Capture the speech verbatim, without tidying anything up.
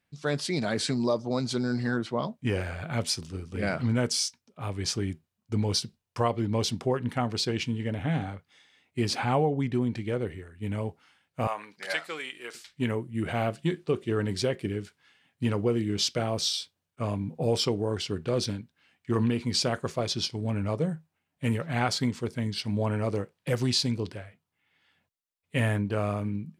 Francine, I assume loved ones are in here as well? Yeah, absolutely. Yeah. I mean, that's obviously the most, probably the most important conversation you're going to have is how are we doing together here? You know, um, yeah. particularly if, you know, you have, you, look, you're an executive, you know, whether your spouse um, also works or doesn't, you're making sacrifices for one another and you're asking for things from one another every single day. And um,